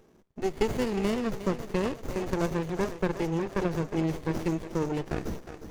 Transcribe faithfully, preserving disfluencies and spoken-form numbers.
De què és el més escorxat entre les ajudes pertinents a les administracions públiques?